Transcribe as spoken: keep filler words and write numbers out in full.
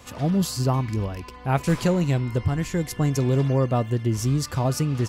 almost zombie-like. After killing him, the Punisher explains a little more about the disease causing the